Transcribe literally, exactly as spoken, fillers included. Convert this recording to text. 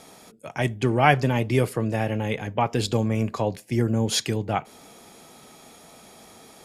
I derived an idea from that, and I, I bought this domain called fear no skill dot com.